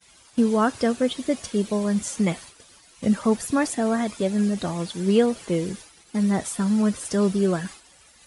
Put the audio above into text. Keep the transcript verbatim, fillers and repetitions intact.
He walked over to the table and sniffed, in hopes Marcella had given the dolls real food and that some would still be left.